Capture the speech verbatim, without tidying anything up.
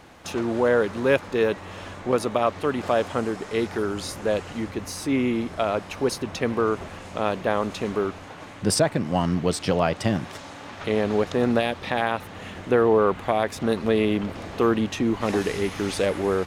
To where it lifted was about thirty-five hundred acres that you could see uh, twisted timber, uh, down timber. The second one was July tenth. And within that path, there were approximately thirty-two hundred acres that were